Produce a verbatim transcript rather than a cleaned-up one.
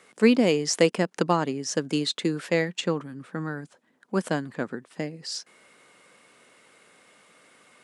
Three days they kept the bodies of these two fair children from earth with uncovered face.